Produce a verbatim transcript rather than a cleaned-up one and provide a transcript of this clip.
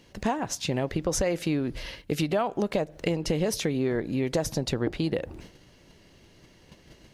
the past. You know, people say if you if you don't look at into history, you're you're destined to repeat it.